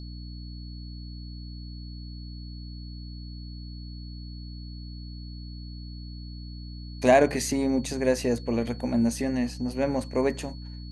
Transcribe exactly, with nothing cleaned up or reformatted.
Claro que sí, muchas gracias por las recomendaciones. Nos vemos, provecho.